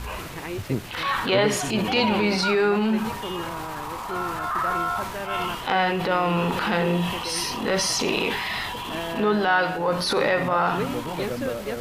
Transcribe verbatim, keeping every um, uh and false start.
Yes, it did resume, and um, can let's see, no lag whatsoever.